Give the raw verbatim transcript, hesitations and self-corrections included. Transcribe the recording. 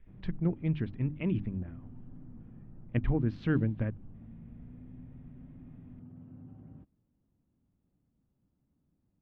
took no interest in anything now, and told his servant that